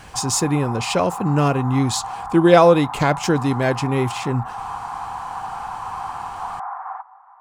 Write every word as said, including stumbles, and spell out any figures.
is sitting on the shelf and not in use. The reality captured the imagination